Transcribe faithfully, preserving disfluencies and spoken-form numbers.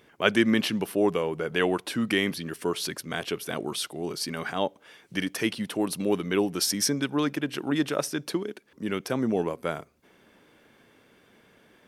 I did mention before, though, that there were two games in your first six matchups that were scoreless. You know, how did it take you towards more the middle of the season to really get readjusted to it? You know, tell me more about that.